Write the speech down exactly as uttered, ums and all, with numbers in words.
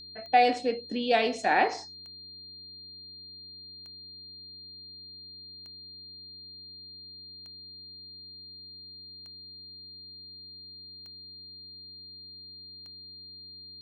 reptiles with three eyes as